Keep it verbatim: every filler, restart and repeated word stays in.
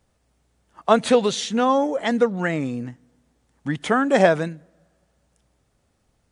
until the snow and the rain return to heaven